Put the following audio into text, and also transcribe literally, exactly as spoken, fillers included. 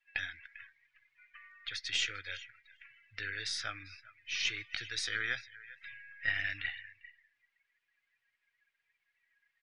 and just to show that there is some shape to this area, and